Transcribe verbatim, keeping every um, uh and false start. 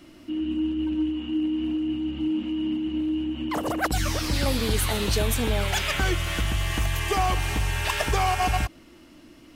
Ladies and gentlemen. Stop! Stop!